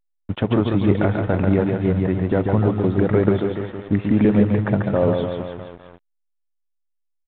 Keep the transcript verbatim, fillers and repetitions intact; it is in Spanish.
La lucha prosigue hasta el día siguiente, ya con los dos guerreros visiblemente cansados.